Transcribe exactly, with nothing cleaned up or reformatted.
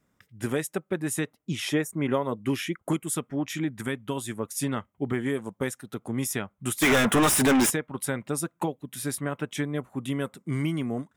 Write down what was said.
двеста петдесет и шест милиона души, които са получили две дози ваксина, обяви Европейската комисия. Достигането на седемдесет процента, за колкото се смята, че е необходимият минимум